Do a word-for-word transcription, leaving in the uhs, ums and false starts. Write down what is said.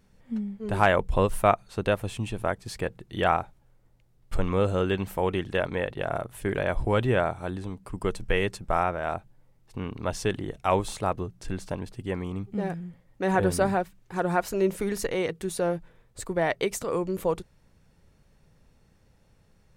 Mm. Det har jeg jo prøvet før, så derfor synes jeg faktisk, at jeg på en måde havde lidt en fordel der med, at jeg føler, at jeg hurtigere har ligesom kunne gå tilbage til bare at være sådan mig selv i afslappet tilstand, hvis det giver mening. Ja. Men har du øhm. så haft, har du haft sådan en følelse af, at du så skulle være ekstra åben for det?